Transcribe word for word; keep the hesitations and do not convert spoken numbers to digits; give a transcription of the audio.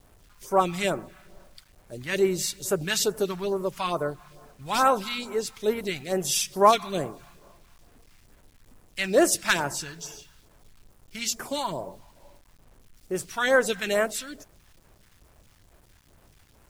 from him. And yet he's submissive to the will of the Father while he is pleading and struggling. In this passage, he's calm. His prayers have been answered.